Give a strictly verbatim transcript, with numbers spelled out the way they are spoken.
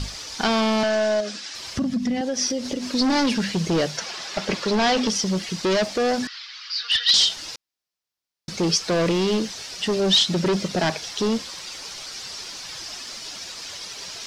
А, първо трябва да се припознаеш в идеята. А припознавайки се в идеята, слушаш те истории, чуваш добрите практики